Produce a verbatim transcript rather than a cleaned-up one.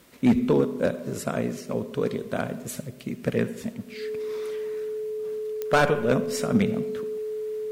e todas as autoridades aqui presentes. Para o lançamento